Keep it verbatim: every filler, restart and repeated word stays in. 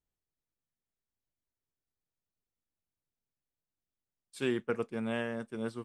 Sí, pero tiene, tiene su